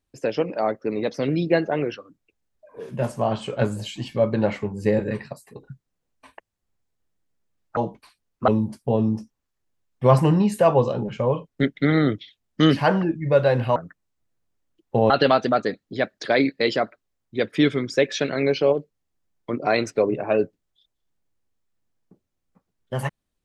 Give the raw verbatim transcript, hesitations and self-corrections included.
Ist da schon arg drin. Ich habe es noch nie ganz angeschaut. Das war schon, also ich war, bin da schon sehr, sehr krass drin. Oh. Und, und du hast noch nie Star Wars angeschaut? Mhm. Mhm. Schande über dein Haupt. Und Warte, warte, warte. Ich habe drei, ich habe ich hab vier, fünf, sechs schon angeschaut und eins, glaube ich, halt. das